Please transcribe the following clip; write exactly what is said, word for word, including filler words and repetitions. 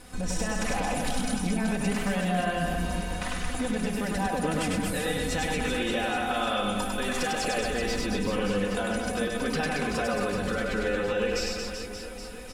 The staff guy. You have a different, uh, you have a different title, don't you? I mean, technically, yeah. Um, the stats guy is basically the, uh, the, the technical title is like the director of analytics.